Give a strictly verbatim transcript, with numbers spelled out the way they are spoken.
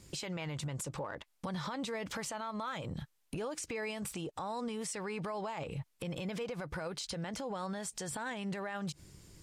management support, one hundred percent online. You'll experience the all-new Cerebral Way, an innovative approach to mental wellness designed around